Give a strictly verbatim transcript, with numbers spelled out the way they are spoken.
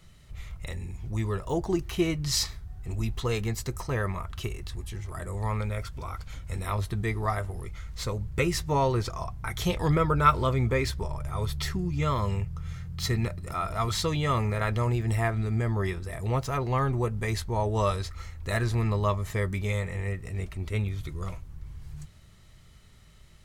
And we were the Oakley kids, and we play against the Claremont kids, which is right over on the next block. And that was the big rivalry. So baseball is, I can't remember not loving baseball. I was too young to, uh, I was so young that I don't even have the memory of that. Once I learned what baseball was, that is when the love affair began, and it, and it continues to grow.